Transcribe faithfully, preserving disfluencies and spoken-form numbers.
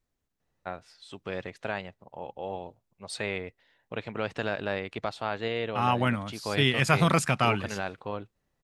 súper extrañas, ¿no? O, o, no sé, por ejemplo, esta la, la de qué pasó ayer o la Ah, de los bueno, chicos sí, estos esas son que, que buscan el rescatables. alcohol.